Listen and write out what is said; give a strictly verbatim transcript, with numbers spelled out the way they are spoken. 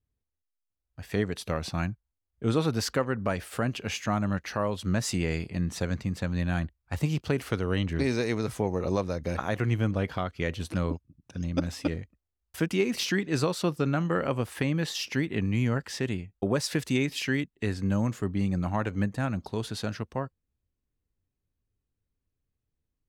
my favorite star sign. It was also discovered by French astronomer Charles Messier in seventeen seventy-nine. I think he played for the Rangers. He's a, he was a forward. I love that guy. I don't even like hockey. I just know the name Messier. fifty-eighth Street is also the number of a famous street in New York City. West fifty-eighth Street is known for being in the heart of Midtown and close to Central Park.